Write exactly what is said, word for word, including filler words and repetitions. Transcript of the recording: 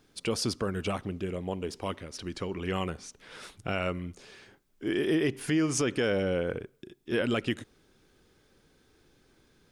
just as Bernard Jackman did on Monday's podcast, to be totally honest. Um, it, it feels like a like you could